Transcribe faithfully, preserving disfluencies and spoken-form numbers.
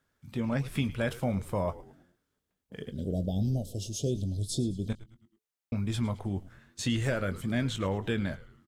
Det er jo en rigtig fin platform for øh, Nicolai Wammen og for Socialdemokratiet, ved den, ligesom at kunne sige, her er der en finanslov, den er